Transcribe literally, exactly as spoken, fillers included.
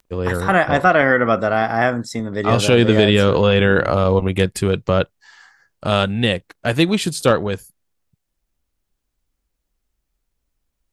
later. I thought I, I thought I heard about that. I, I haven't seen the video. I'll show you the video later uh, when we get to it. But uh, Nick, I think we should start with